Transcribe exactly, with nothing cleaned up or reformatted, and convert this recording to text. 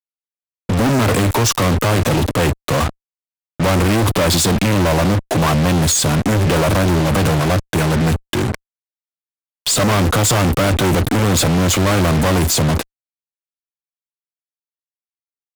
Gunnar ei koskaan taitellut peittoa, vaan riuhtaisi sen illalla nukkumaan mennessään yhdellä rajulla vedolla lattialle myttyyn. Samaan kasaan päätyivät yleensä myös Lailan valitsemat,